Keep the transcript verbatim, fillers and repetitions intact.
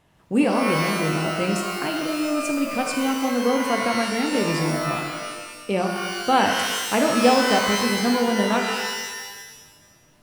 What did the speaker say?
We all get angry about things. I get angry when somebody cuts me off on the road if I've got my grandbabies in the car. You know, but I don't yell at that person because number one, they're not